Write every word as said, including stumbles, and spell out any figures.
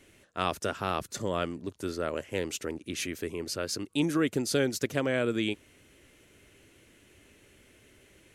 after half-time. Looked as though a hamstring issue for him. So some injury concerns to come out of the